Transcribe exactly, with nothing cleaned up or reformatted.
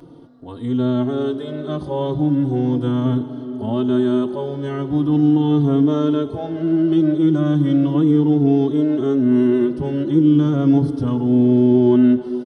وإلى عاد أخاهم هودا قال يا قوم اعبدوا الله ما لكم من إله غيره إن أنتم إلا مفترون